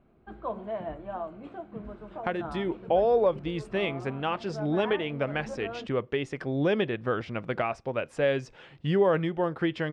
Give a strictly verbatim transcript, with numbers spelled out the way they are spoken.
How to do all of these things and not just limiting the message to a basic limited version of the gospel that says you are a newborn creature